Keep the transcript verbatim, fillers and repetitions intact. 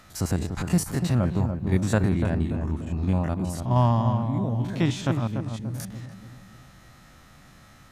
있어서 이제 팟캐스트 채널도 외부자들이라는 이름으로 운영을 하고 있습니다. 아, 이거 어떻게 시작하게 되신 거예요?